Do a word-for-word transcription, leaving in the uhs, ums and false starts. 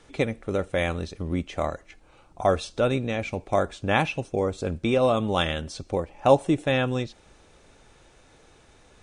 connect with our families, and recharge. Our stunning national parks, national forests, and B L M lands support healthy families,